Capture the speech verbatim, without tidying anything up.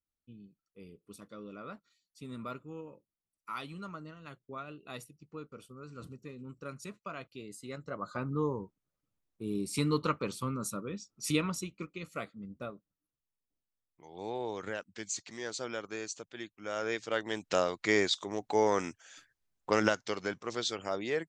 y eh, pues acaudalada. Sin embargo, hay una manera en la cual a este tipo de personas las meten en un trance para que sigan trabajando eh, siendo otra persona, ¿sabes? Se llama así, creo que fragmentado. Oh, rea- pensé que me ibas a hablar de esta película de Fragmentado, que es como con, con el actor del profesor Javier,